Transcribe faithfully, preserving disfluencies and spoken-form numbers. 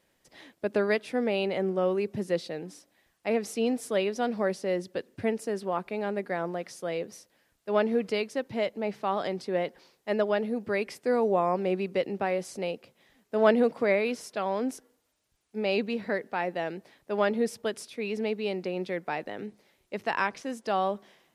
but the rich remain in lowly positions. I have seen slaves on horses, but princes walking on the ground like slaves. The one who digs a pit may fall into it, and the one who breaks through a wall may be bitten by a snake. The one who quarries stones may be hurt by them. The one who splits trees may be endangered by them. If the axe is dull